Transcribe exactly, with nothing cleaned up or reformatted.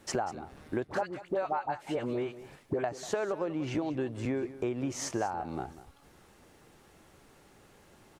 l'islam. Le traducteur a affirmé que la seule religion de Dieu est l'islam.